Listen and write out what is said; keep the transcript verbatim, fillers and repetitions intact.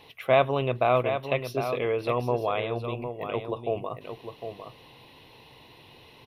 traveling about traveling in Texas, about Arizona, Texas, Wyoming, Arizona, and Wyoming, Oklahoma. And Oklahoma.